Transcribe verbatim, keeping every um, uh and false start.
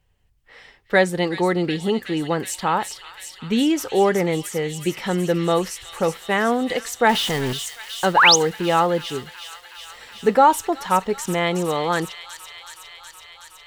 President Gordon B. Hinckley once taught, "These ordinances become the most profound expressions of our theology." The Gospel Topics Manual on